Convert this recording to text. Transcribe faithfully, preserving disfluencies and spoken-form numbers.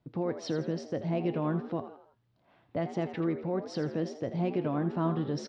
Report surfaced that Hagedorn fo- That's after report surfaced that Hagedorn founded a